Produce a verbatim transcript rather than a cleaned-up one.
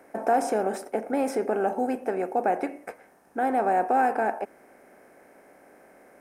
Hoolimata asjaolust, et mees võib olla huvitav ja kobe tükk, naine vajab aega,